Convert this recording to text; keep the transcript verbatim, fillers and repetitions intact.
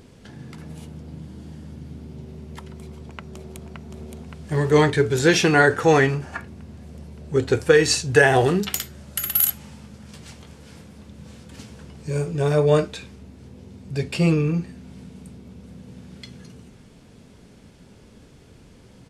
And we're going to position our coin with the face down. Yeah, now I want the king